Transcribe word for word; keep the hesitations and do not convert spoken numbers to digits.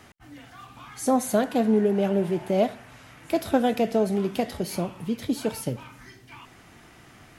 cent cinq avenue Le Merlevétaire, quatre-vingt-quatorze mille quatre cents Vitry-sur-Seine